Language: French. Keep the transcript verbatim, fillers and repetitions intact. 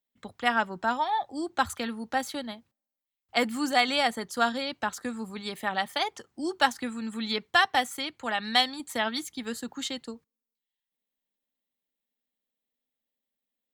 pour plaire à vos parents ou parce qu'elle vous passionnait? Êtes-vous allé à cette soirée parce que vous vouliez faire la fête ou parce que vous ne vouliez pas passer pour la mamie de service qui veut se coucher tôt?